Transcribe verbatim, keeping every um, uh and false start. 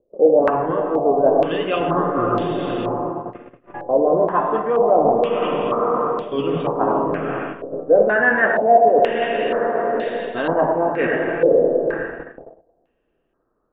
O varlığına, o dövlətini yalnız görür. Allah'ın haqqı görürəm. Özüm satarım. Və mənə nəsihət et. Mənə nəsihət et.